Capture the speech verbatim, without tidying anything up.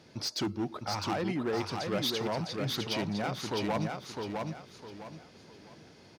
to book a highly rated restaurant in Virginia for one for one